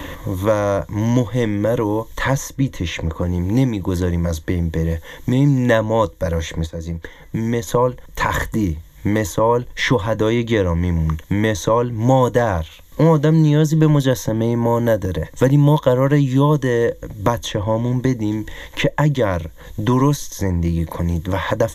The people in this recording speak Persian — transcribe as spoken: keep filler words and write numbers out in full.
و مهمه رو تثبیتش میکنیم، نمیگذاریم از بین بره، میایم نماد براش میسازیم. مثال تختی، مثال شهدای گرامیمون، مثال مادر. اون آدم نیازی به مجسمه ما نداره، ولی ما قراره یاد بچه هامون بدیم که اگر درست زندگی کنید و هدف